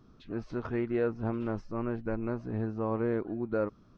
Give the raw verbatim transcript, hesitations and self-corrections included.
مثل خیلی از همنسلانش در نسل هزاره، او در